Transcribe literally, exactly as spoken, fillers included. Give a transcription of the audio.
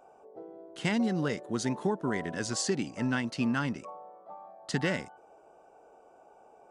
Canyon Lake was incorporated as a city in nineteen ninety. Today,